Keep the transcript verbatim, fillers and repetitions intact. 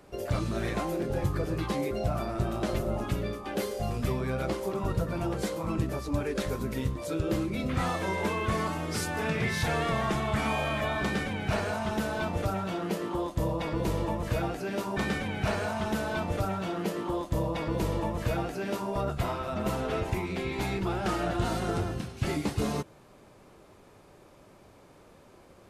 考えあぐれて風に消えた。どうやら心を立て直す頃に黄昏近づき、次のステーション原晩の風を原晩の風は今人